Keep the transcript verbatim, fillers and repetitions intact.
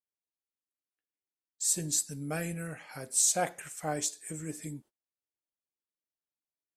Since the miner had sacrificed everything